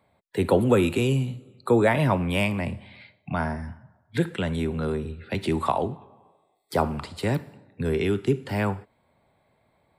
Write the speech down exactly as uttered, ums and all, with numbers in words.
Thì cũng vì cái cô gái hồng nhan này mà rất là nhiều người phải chịu khổ. Chồng thì chết, người yêu tiếp theo.